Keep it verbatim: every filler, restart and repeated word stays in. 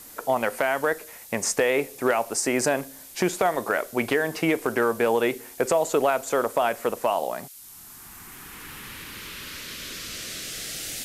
on their fabric and stay throughout the season, choose Thermagrip. We guarantee it for durability. It's also lab certified for the following: